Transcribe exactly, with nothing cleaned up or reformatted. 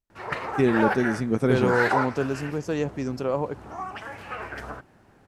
Sí, el hotel de cinco estrellas. Pero un hotel de cinco estrellas pide un trabajo